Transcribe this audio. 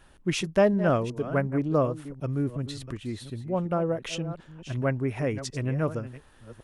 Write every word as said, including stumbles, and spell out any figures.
We should then know that when we love, a movement is produced in one direction, and when we hate, in another.